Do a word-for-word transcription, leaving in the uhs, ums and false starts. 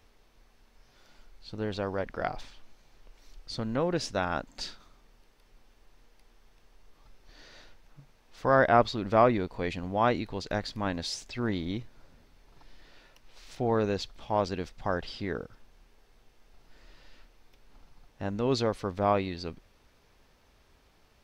So there's our red graph. So notice that for our absolute value equation, y equals x minus three for this positive part here. And those are for values of